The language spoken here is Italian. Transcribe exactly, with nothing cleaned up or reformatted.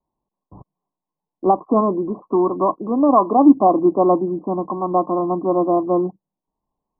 L'azione di disturbo generò gravi perdite alla divisione comandata dal maggiore Revell.